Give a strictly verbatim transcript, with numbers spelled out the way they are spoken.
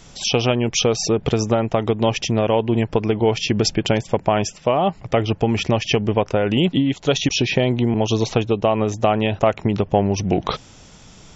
Strzeżeniu przez prezydenta godności narodu, niepodległości i bezpieczeństwa państwa, a także pomyślności obywateli. I w treści przysięgi może zostać dodane zdanie: tak mi dopomóż Bóg.